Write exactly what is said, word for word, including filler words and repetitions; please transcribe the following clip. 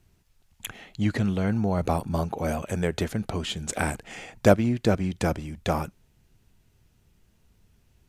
You can learn more about monk oil and their different potions at w w w dot